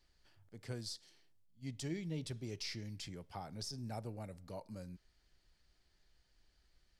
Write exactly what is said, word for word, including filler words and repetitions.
because you do need to be attuned to your partner. This is another one of Gottman.